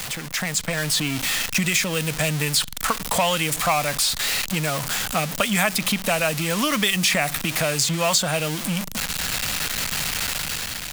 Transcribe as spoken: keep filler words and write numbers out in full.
transparency, judicial independence, quality of products, you know, uh, but you had to keep that idea a little bit in check because you also had a